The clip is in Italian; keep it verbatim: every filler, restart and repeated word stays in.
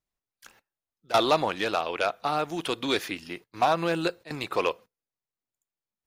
Dalla moglie Laura ha avuto due figli, Manuel e Nicolò.